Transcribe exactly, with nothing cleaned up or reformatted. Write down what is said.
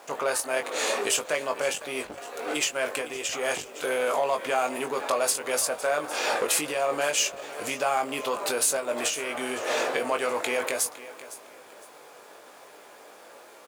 lesznek, és a tegnap esti ismerkedési est alapján nyugodtan leszögezhetem, hogy figyelmes, vidám, nyitott szellemiségű magyarok érkeztek.